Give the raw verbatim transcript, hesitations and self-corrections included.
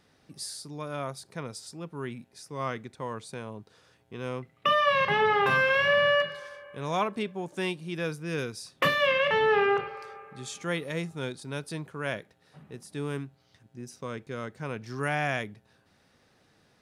uh, kind of slippery slide guitar sound, you know. And a lot of people think he does this, just straight eighth notes, and that's incorrect. It's doing this like uh, kind of dragged